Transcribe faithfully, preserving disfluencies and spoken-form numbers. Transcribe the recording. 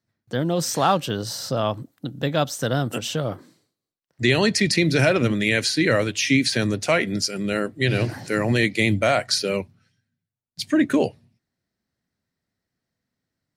they're no slouches. So big ups to them for sure. The only two teams ahead of them in the A F C are the Chiefs and the Titans, and they're, you know, they're only a game back. So it's pretty cool.